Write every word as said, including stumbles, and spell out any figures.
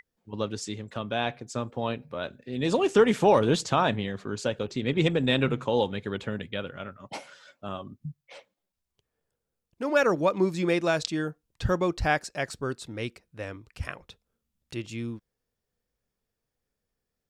Would love to see him come back at some point, but and he's only thirty-four. There's time here for Psycho T. Maybe him and Nando De Colo make a return together. I don't know. Um, no matter what moves you made last year, TurboTax experts make them count. Did you